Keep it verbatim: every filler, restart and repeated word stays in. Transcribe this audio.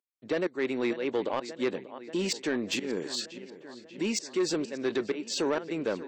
denigratingly labeled Ostgyden, Eastern Jews. These schisms and the debate surrounding them